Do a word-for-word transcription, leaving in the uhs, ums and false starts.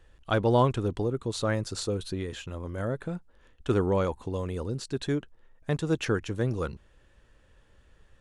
I belong to the Political Science Association of America, to the Royal Colonial Institute, and to the Church of England.